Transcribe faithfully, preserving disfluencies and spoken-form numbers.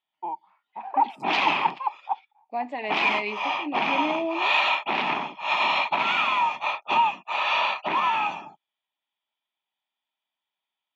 Cónchale, si me dice que no tiene uno.